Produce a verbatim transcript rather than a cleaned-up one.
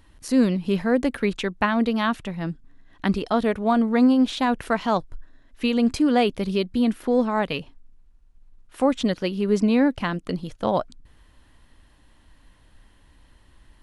Soon he heard the creature bounding after him, and he uttered one ringing shout for help, feeling too late that he had been foolhardy. Fortunately, he was nearer camp than he thought.